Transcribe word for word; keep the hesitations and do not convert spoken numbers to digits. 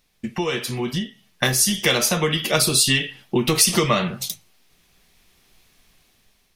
du poète maudit ainsi qu'à la symbolique associée au toxicomane.